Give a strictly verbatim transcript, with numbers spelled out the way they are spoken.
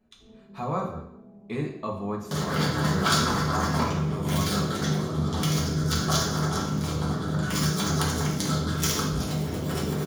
However, it avoids